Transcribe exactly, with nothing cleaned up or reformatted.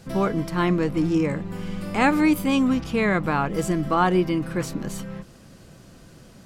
important time of the year. Everything we care about is embodied in Christmas.